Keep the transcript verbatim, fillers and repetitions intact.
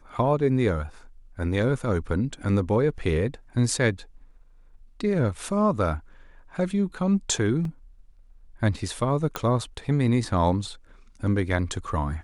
hard in the earth. And the earth opened, and the boy appeared, and said, "Dear father, have you come too?" And his father clasped him in his arms, and began to cry.